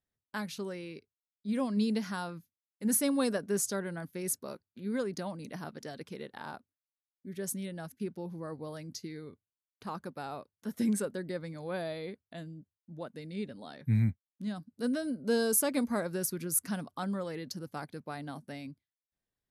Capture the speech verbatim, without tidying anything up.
actually, you don't need to have, in the same way that this started on Facebook, you really don't need to have a dedicated app. You just need enough people who are willing to talk about the things that they're giving away and what they need in life. Mm-hmm. Yeah. And then the second part of this, which is kind of unrelated to the fact of buy nothing,